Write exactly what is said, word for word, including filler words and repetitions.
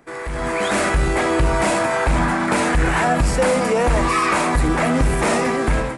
I have to say yes to anything.